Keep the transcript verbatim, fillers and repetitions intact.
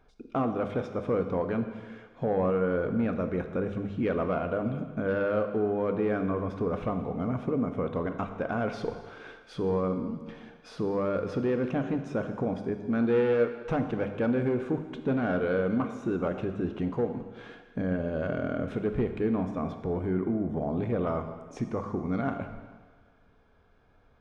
Allra flesta företagen har medarbetare från hela världen och det är en av de stora framgångarna för de här företagen att det är så. Så, så, så det är väl kanske inte särskilt konstigt, men det är tankeväckande hur fort den här massiva kritiken kom. För det pekar ju någonstans på hur ovanlig hela situationen är.